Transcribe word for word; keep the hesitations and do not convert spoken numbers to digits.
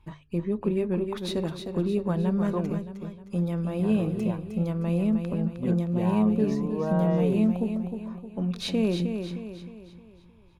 ibyokurya biri gukira kuribwa n'amata, inyama y'ente, inyama y'empunu, inyama y'embuzi, inyama y'enkoko, omuceeri